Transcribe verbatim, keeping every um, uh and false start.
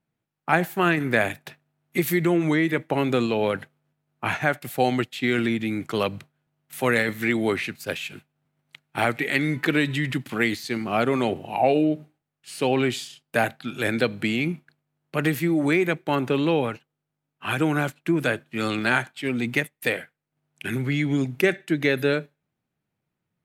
I find that if you don't wait upon the Lord, I have to form a cheerleading club for every worship session. I have to encourage you to praise Him. I don't know how soulish that will end up being, but if you wait upon the Lord, I don't have to do that. You'll naturally get there. And we will get together